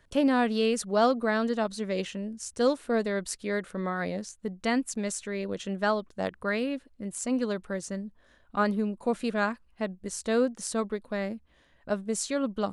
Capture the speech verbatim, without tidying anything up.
Thénardier's well-grounded observation still further obscured for Marius the dense mystery which enveloped that grave and singular person on whom Courfeyrac had bestowed the sobriquet of Monsieur Leblanc.